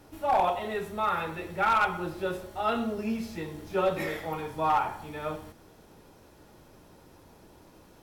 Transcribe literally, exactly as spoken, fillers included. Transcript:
He thought in his mind that God was just unleashing judgment on his life, you know.